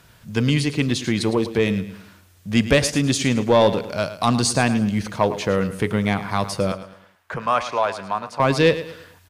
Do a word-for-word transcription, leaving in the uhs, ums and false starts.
The music industry has always been the best industry in the world at uh, understanding youth culture and figuring out how to commercialize and monetize it.